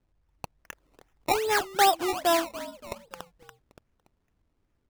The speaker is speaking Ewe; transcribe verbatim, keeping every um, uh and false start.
Enyakpɔ ŋutɔ.